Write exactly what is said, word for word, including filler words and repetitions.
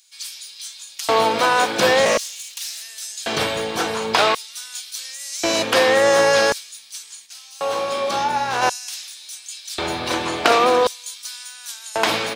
Oh my baby, oh my baby, oh I, oh